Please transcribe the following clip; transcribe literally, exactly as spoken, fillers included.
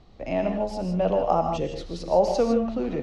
Animals and metal objects was also included